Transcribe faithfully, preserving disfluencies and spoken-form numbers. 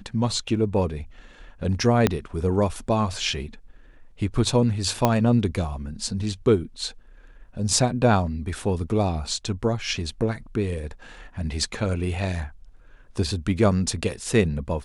muscular body and dried it with a rough bath sheet. He put on his fine undergarments and his boots, and sat down before the glass to brush his black beard and his curly hair, that had begun to get thin above